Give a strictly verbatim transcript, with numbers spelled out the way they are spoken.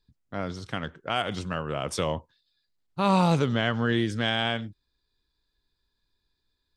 I was just kind of, I just remember that. So, ah, oh, the memories, man.